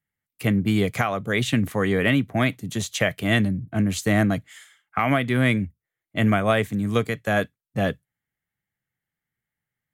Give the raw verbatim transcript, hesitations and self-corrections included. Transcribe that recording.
can be a calibration for you at any point to just check in and understand, like, how am I doing in my life? And you look at that, that